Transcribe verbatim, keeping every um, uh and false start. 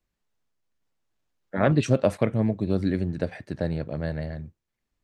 عندي شويه افكار كمان ممكن تودي الايفنت ده في حته تانية بامانه يعني.